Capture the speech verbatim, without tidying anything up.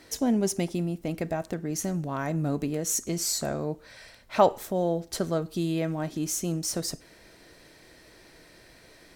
This one was making me think about the reason why Mobius is so helpful to Loki and why he seems so